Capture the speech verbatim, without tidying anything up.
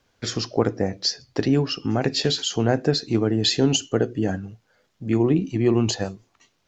Diversos quartets, trios, marxes, sonates i variacions per a piano, violí i violoncel.